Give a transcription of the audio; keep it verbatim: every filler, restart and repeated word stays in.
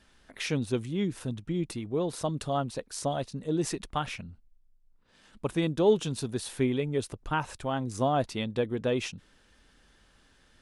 Actions of youth and beauty will sometimes excite an illicit passion, but the indulgence of this feeling is the path to anxiety and degradation.